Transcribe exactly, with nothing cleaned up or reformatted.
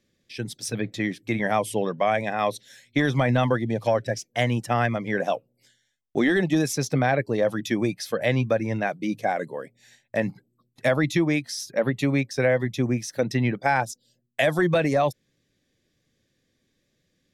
specific to getting your house sold or buying a house. Here's my number. Give me a call or text anytime. I'm here to help. Well, you're going to do this systematically every two weeks for anybody in that B category. And every two weeks, every two weeks, and every two weeks continue to pass. Everybody else